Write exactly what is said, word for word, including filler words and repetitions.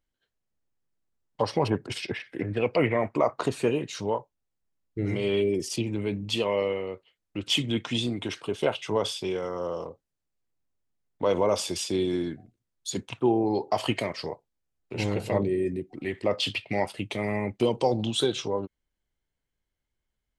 Franchement, je ne dirais pas que j'ai un plat préféré, tu vois. Mhm. Mais si je devais te dire euh, le type de cuisine que je préfère, tu vois, c'est euh, ouais, voilà, c'est c'est c'est plutôt africain, tu vois. Je Ouais, préfère ouais. les, les, les plats typiquement africains, peu importe d'où c'est, tu vois.